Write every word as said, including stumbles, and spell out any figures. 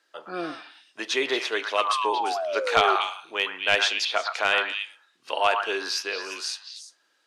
Mm. The G D three Club Sport was the car when Nations Cup came. Vipers, there was